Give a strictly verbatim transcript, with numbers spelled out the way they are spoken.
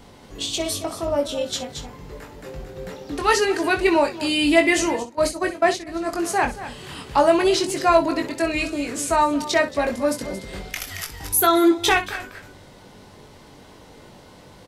Щось охолоджуюче. Давай швиденько вип'ємо і я біжу. Ось сьогодні ввечері йду на концерт. Але мені ще цікаво буде піти на їхній саундчек перед виступом. Саундчек.